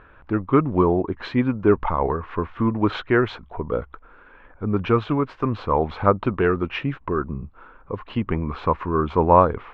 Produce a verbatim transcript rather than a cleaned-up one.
Their goodwill exceeded their power, for food was scarce at Quebec, and the Jesuits themselves had to bear the chief burden of keeping the sufferers alive.